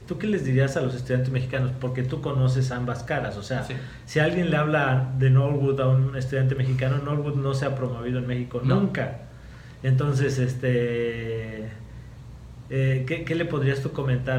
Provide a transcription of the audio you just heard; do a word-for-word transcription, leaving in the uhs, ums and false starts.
¿tú qué les dirías a los estudiantes mexicanos? Porque tú conoces ambas caras, o sea, sí. si alguien le habla de Norwood a un estudiante mexicano, Norwood no se ha promovido en México no. nunca. Entonces, este, eh, ¿qué, ¿qué le podrías tú comentar